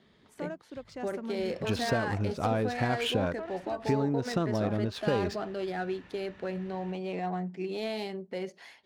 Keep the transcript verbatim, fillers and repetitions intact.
Porque, o just sea, sat with his eyes half shut, feeling the sunlight on his face. Cuando ya vi que pues no me llegaban clientes,